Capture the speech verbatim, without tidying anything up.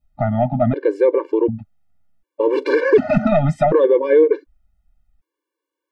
كان معاكم بقى مركز ازاي بيلعب في اوروبا؟ اه برتغال بس هيبقى معايا